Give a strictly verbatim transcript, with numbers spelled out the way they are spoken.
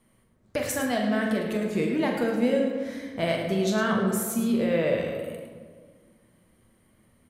personnellement quelqu'un qui a eu la COVID, euh, des gens aussi euh,